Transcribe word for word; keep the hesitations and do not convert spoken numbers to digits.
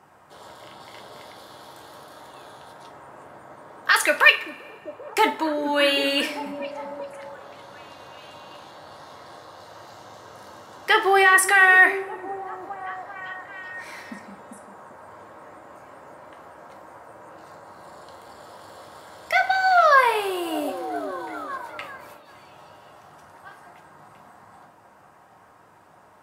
Oscar, break! Good boy! Good boy, Oscar!